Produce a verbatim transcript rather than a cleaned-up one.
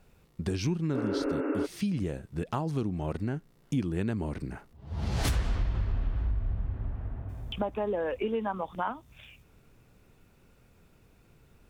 Da jornalista e filha de Álvaro Morna, Helena Morna. Je m'appelle Helena Morna.